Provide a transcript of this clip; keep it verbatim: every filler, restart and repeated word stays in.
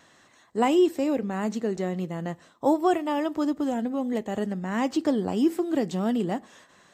லைஃபே ஒரு magical journey தானே. ஒவ்வொரு நாளும் புது புது அனுபவங்களை தர இந்த மேஜிக்கல் லைஃபுங்கிற ஜேர்னியில்